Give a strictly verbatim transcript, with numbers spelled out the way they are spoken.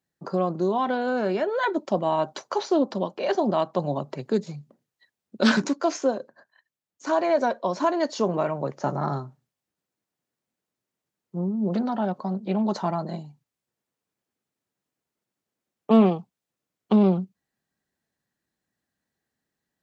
그런 느와르 옛날부터 막 투캅스부터 막 계속 나왔던 것 같아. 그지? 투캅스 살인의 자 어 살인의 추억 막 이런 거 있잖아. 음 우리나라 약간 이런 거 잘하네. 응. 응.